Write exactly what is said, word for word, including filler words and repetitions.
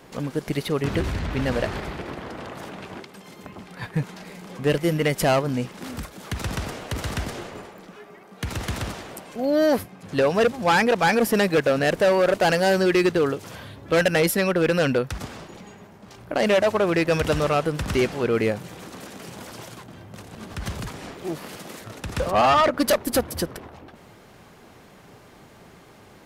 നമുക്ക് തിരിച്ചോടിയിട്ട് പിന്നെ വരാം. വെറുതെ എന്തിനാ ചാവുന്നേ? ഓ ലോമര് ഭയങ്കര ഭയങ്കര സിനൊക്കെ കേട്ടോ. നേരത്തെ ഓരോ തനങ്ങാതെ വീഡിയോക്കത്തേ ഉള്ളൂ. ഇപ്പോൾ എൻ്റെ നൈസിനെ ഇങ്ങോട്ട് വരുന്നുണ്ടോ? എടാ അതിൻ്റെ ഇടയിൽ കൂടെ വീഡിയോ വയ്ക്കാൻ പറ്റില്ലെന്ന് പറഞ്ഞാൽ അതൊന്ന് തേപ്പ് പരിപാടിയാണ്. ആർക്ക് ചത്ത് ചത്ത് ചത്ത്